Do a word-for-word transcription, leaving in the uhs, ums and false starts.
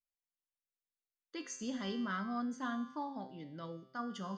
的士喺馬鞍山科學園路兜咗